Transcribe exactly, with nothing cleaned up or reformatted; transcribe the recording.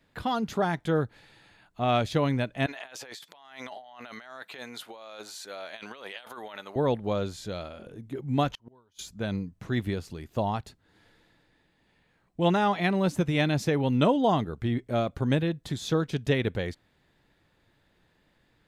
contractor, uh, showing that N S A spying on Americans was, uh, and really everyone in the world, was uh, much worse than previously thought. Well, now analysts at the N S A will no longer be uh, permitted to search a database